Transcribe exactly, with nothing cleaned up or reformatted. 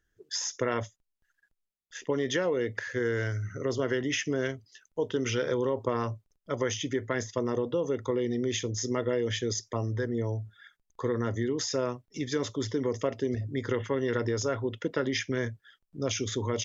spraw. W poniedziałek rozmawialiśmy o tym, że Europa, a właściwie państwa narodowe, kolejny miesiąc zmagają się z pandemią koronawirusa i w związku z tym w otwartym mikrofonie Radia Zachód pytaliśmy naszych słuchaczy